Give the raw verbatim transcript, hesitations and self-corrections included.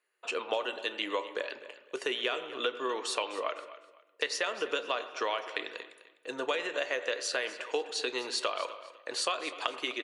A modern indie rock band with a young liberal songwriter. They sound a bit like Dry Cleaning in the way that they have that same talk singing style and slightly punky